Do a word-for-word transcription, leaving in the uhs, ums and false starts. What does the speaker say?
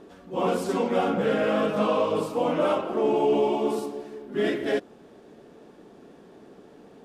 Was junger Märt aus voller Brust,